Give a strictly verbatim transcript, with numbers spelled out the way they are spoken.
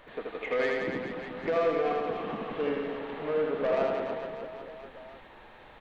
Three, going up to move the bar.